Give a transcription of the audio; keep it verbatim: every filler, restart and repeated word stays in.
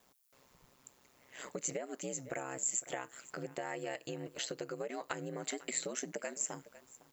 У тебя вот есть брат, сестра, когда я им что-то говорю, они молчат и слушают до конца.